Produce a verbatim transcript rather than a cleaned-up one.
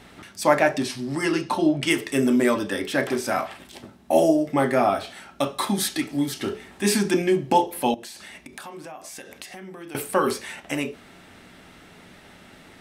So I got this really cool gift in the mail today. Check this out. Oh my gosh, Acoustic Rooster. This is the new book, folks. It comes out September the first, and it